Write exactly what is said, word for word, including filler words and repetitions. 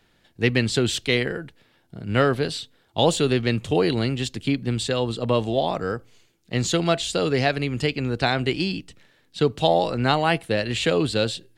They've been so scared, uh, nervous. Also, they've been toiling just to keep themselves above water, and so much so they haven't even taken the time to eat. So Paul, and I like that, it shows us